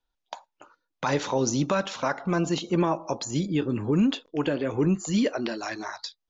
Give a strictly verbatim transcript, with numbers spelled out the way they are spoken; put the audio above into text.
Bei Frau Siebert fragt man sich immer, ob sie ihren Hund oder der Hund sie an der Leine hat.